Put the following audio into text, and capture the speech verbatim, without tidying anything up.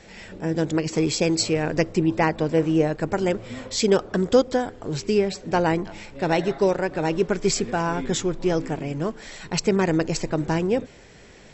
eh, doncs, amb aquesta llicència d'activitat o de dia que parlem, sinó amb tots els dies de l'any que vagi a córrer, que vagi a participar, que surti al carrer. No? Estem ara amb aquesta campanya.